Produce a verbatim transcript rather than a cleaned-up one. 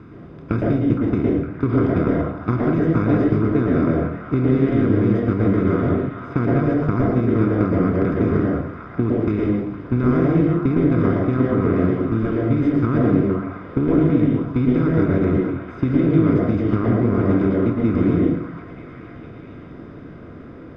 ਅਸੀਂ ਇੱਕ ਦਿਨ ਤੁਹਾਡਾ ਆਪਣੇ ਸਾਰੇ ਸਰੋਤਿਆਂ ਦਾ ਇੰਨੇ ਲੰਬੇ ਸਮੇਂ ਦੌਰਾਨ ਸਾਡਾ ਸਾਥ ਦੇਣ ਦਾ ਧੰਨਵਾਦ ਕਰਦੇ ਹਾਂ। ਉੱਥੇ ਨਾਲ ਹੀ ਤਿੰਨ ਦਹਾਕਿਆਂ ਪੁਰਾਣੀ ਲੰਬੀ ਸਾਹ ਲਈ ਹੋਰ ਵੀ ਪੀੜਾ ਕਰ ਰਹੇ ਸਿੱਧੀ ਨਿਵਾਸੀ ਸ਼ਾਮ ਕੁਮਾਰ ਜੀ ਨਾਲ ਕੀਤੀ ਹੋਈ